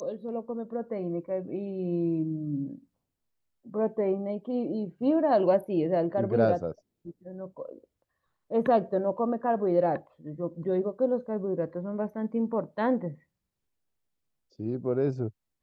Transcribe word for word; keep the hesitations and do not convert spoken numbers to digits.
él solo come proteína y, car- y, mm, proteína y, qui- y fibra, algo así, o sea, el Y carbohidrato. grasas. No, co- exacto, no come carbohidratos. Yo, yo digo que los carbohidratos son bastante importantes. Sí, por eso.